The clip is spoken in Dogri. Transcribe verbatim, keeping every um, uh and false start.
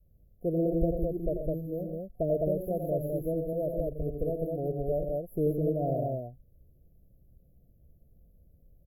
चंद्रमती की पत्नी ने टाइटस और मर्सिबल में अपने पुत्र को मोड़कर शेष बनाया।